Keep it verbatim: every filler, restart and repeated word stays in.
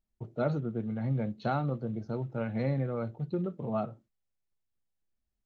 gustarse, te terminas enganchando, te empieza a gustar el género, es cuestión de probar.